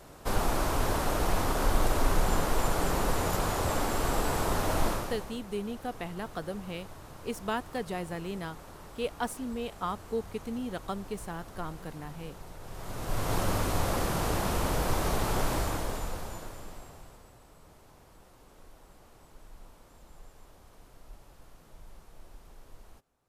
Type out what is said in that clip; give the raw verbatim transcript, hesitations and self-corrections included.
ترتیب دینے کا پہلا قدم ہے اس بات کا جائزہ لینا کہ اصل میں آپ کو کتنی رقم کے ساتھ کام کرنا ہے۔